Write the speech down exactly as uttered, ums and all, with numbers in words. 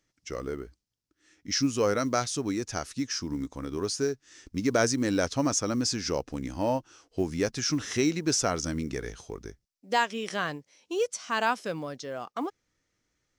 جالبه. ایشون ظاهراً بحث رو با یه تفکیک شروع میکنه، درسته؟ میگه بعضی ملت‌ها مثلا مثل ژاپنی‌ها هویتشون خیلی به سرزمین گره خورده. دقیقاً. این یه طرف ماجرا، اما